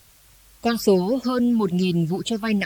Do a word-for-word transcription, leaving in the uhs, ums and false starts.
Con số hơn một nghìn vụ cho vay nặng